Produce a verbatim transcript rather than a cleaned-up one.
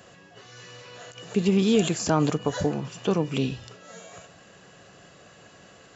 переведи александру попову сто рублей